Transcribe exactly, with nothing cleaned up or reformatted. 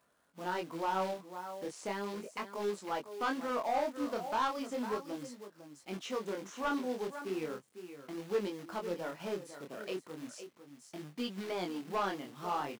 When I growl, the sound echoes like thunder all through the valleys and woodlands, and children tremble with fear, and women cover their heads with their aprons, and big men run and hide.